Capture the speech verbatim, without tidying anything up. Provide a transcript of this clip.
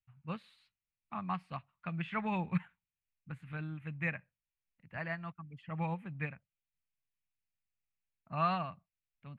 بص، قعد مع الصح كان بيشربه هو بس في ال... في الدرة. اتقال يعني انه كان بيشربه هو في الدرة. اه، انت